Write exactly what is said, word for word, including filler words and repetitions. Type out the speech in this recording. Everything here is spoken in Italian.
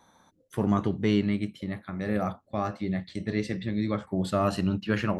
formato bene, che tieni a cambiare l'acqua, tieni a chiedere se hai bisogno di qualcosa, se non ti piace una